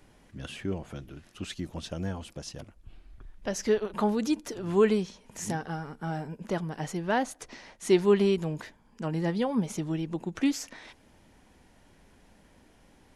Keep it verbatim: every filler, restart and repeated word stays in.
bien sûr, enfin, de tout ce qui concernait aérospatial. Parce que quand vous dites voler, c'est un, un, un terme assez vaste, c'est voler donc dans les avions, mais c'est voler beaucoup plus.